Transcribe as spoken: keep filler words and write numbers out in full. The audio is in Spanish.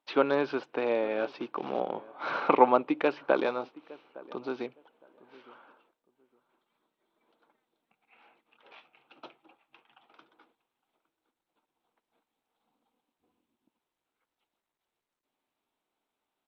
canciones, este, así como románticas italianas. Entonces sí.